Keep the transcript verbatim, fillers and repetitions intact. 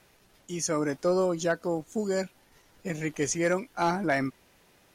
y sobre todo Jakob Fugger enriquecieron a la empresa.